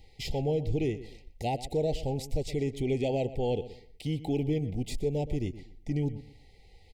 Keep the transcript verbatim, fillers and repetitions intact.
সময় ধরে কাজ করা সংস্থা ছেড়ে চলে যাওয়ার পর কি করবেন বুঝতে না পেরে তিনি